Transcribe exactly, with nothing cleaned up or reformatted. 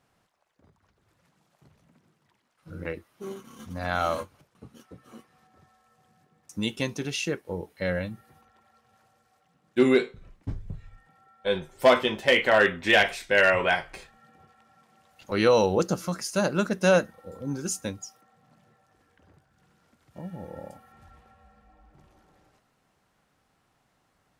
Alright. Now, sneak into the ship, oh Aaron. Do it. And fucking take our Jack Sparrow back. Oh yo, what the fuck is that? Look at that in the distance. Oh.